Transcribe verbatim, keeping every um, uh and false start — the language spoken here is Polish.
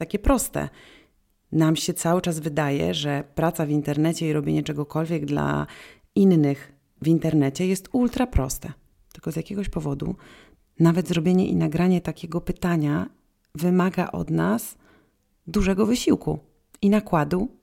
takie proste. Nam się cały czas wydaje, że praca w internecie i robienie czegokolwiek dla innych w internecie jest ultra proste. Tylko z jakiegoś powodu nawet zrobienie i nagranie takiego pytania wymaga od nas dużego wysiłku i nakładu